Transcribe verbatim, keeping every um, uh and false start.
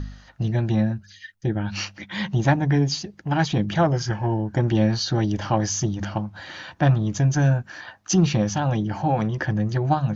你跟别人，对吧？你在那个选拉选票的时候跟别人说一套是一套，但你真正竞选上了以后，你可能就忘了。